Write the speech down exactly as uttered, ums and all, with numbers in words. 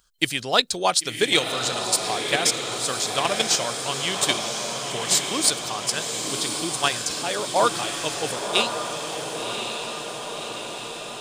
If you'd like to watch the video version of this podcast, search Donovan Sharp on YouTube. For exclusive content, which includes my entire archive of over eight